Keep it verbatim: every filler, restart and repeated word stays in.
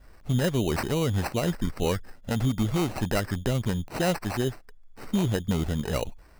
He never was ill in his life before, and he behaved to Doctor Duncan just as if he had made him ill.